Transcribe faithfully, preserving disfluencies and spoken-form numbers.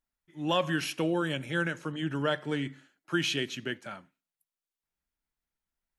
Love your story and hearing it from you directly. Appreciate you big time.